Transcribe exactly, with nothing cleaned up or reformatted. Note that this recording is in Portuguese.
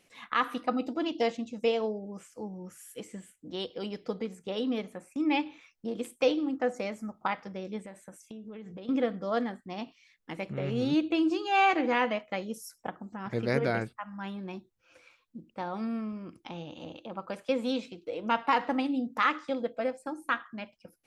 Ah, fica muito bonito. A gente vê os, os esses ga- YouTubers gamers assim, né? E eles têm muitas vezes no quarto deles essas figures bem grandonas, né? Mas é que Uhum, daí tem dinheiro já, né, para isso, para comprar uma é figure desse verdade. tamanho, né? Então, é, é uma coisa que exige. Mas para também limpar aquilo depois deve ser um saco, né? Porque